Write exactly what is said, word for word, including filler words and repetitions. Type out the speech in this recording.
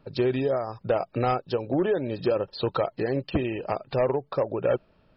Najeriya da na jamhuriyar Nijar suka yanke a taruka guda